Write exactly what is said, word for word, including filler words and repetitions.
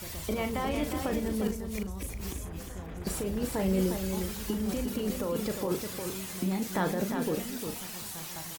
രണ്ടായിരത്തി പതിനൊന്നിൽ സെമി ഫൈനലിൽ ഇന്ത്യൻ ടീം തോറ്റപ്പോൾ ഞാൻ തകർന്നു പോയി.